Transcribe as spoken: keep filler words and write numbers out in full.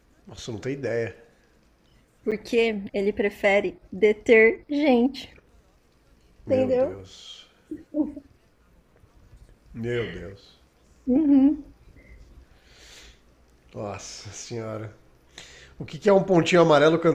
Nossa, não tenho ideia. Porque ele prefere detergente. Meu Entendeu? Deus. Meu Deus. Uhum. Nossa senhora. O que que é um pontinho amarelo